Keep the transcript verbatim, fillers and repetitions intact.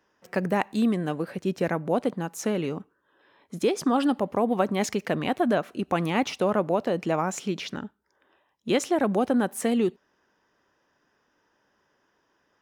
когда именно вы хотите работать над целью. Здесь можно попробовать несколько методов и понять, что работает для вас лично. Если работа над целью